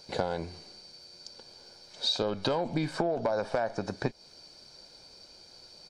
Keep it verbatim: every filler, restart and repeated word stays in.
kind. So don't be fooled by the fact that the pitch